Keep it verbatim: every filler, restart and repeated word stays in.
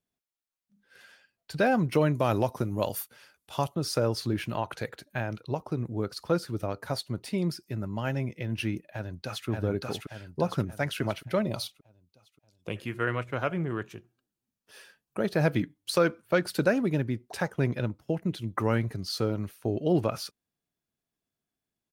Today I'm joined by Lachlan Rolfe, Partner Sales Solution Architect, and Lachlan works closely with our customer teams in the mining, energy, and industrial and vertical. Industrial, and Lachlan, and thanks very much for joining us. Thank you very much for having me, Richard. Great to have you. So, folks, today we're going to be tackling an important and growing concern for all of us.